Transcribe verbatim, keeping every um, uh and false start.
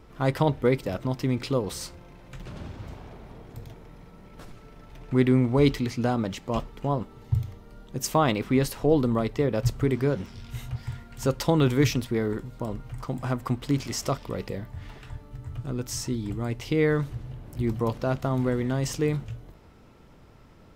I can't break that, not even close. We're doing way too little damage, but, well, it's fine. If we just hold them right there, that's pretty good. It's a ton of divisions we are, well, com have completely stuck right there. Uh, let's see, right here. You brought that down very nicely.